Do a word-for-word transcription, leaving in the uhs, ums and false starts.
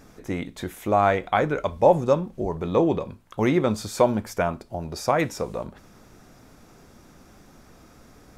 to fly either above them or below them, or even to some extent on the sides of them.